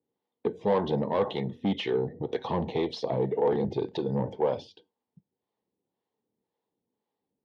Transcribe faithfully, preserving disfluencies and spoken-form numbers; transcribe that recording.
It forms an arcing feature with the concave side oriented to the northwest.